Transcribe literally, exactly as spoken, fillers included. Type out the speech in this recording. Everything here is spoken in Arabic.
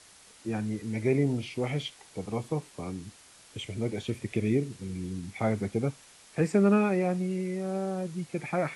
يعني مجالي مش وحش كدراسة، فمش محتاج اشفت كارير من حاجة زي كده، بحيث ان انا يعني آه، دي كده حاجة